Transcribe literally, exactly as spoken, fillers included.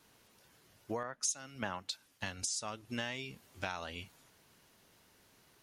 Warrocksun Mount and Sougnay Valley.